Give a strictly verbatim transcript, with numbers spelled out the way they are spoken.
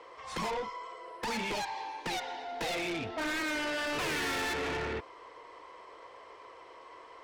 Smoke weed, hey.